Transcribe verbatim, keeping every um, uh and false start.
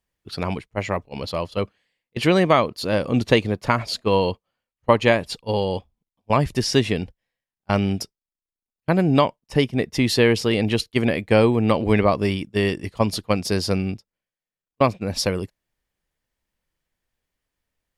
and how much pressure I put on myself. So it's really about uh, undertaking a task or project or life decision and kind of not taking it too seriously and just giving it a go and not worrying about the, the, the consequences and not necessarily